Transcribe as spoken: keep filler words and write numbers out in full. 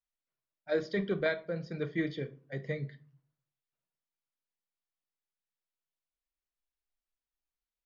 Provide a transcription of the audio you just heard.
I'll stick to backpens in the future, I think.